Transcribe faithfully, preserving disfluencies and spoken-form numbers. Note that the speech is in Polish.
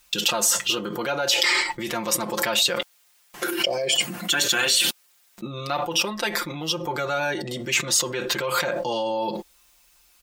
Czas, żeby pogadać. Witam Was na podcaście. Cześć. Cześć, cześć. Na początek może pogadalibyśmy sobie trochę o